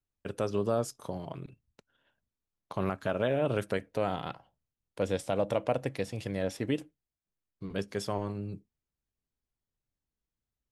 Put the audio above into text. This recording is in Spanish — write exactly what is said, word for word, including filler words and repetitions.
ciertas dudas con, con la carrera respecto a, pues está la otra parte que es ingeniería civil. Ves que son,